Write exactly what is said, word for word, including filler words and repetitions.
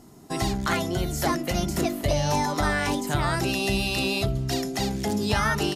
I need something to fill my tummy. Yummy.